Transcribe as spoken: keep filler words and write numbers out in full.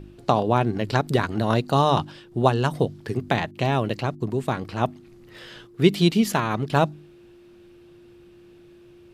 ต่อวันนะครับอย่างน้อยก็วันละ หกถึงแปด แก้วนะครับคุณผู้ฟังครับวิธีที่สามครับ